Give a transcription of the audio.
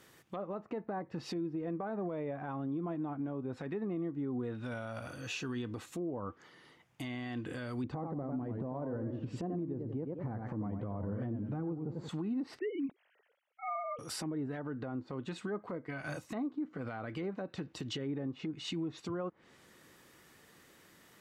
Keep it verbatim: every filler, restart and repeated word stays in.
Let's get back to Susie. And by the way, Alan, you might not know this. I did an interview with uh, Sharia before, and uh, we talked about my daughter, and she sent me this gift pack for my daughter, and that was the sweetest thing somebody's ever done. So just real quick, uh, thank you for that. I gave that to, to Jada, and she, she was thrilled.